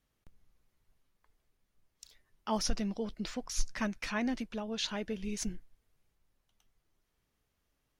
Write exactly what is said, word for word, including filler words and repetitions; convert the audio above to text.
Außer dem roten Fuchs kann keiner die blaue Scheibe lesen.